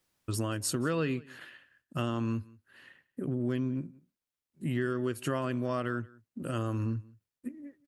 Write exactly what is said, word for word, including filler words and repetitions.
those lines. So really, um, when you're withdrawing water, um,